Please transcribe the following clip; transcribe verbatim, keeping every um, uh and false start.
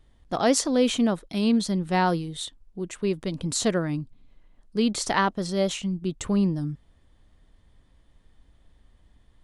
The isolation of aims and values, which we've been considering, leads to opposition between them.